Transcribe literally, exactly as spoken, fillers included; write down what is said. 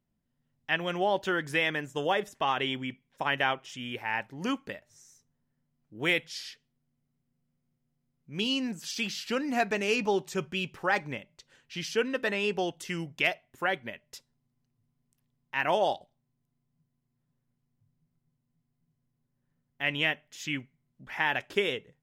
And when Walter examines the wife's body, we find out she had lupus, which means she shouldn't have been able to be pregnant. She shouldn't have been able to get pregnant at all. And yet she had a kid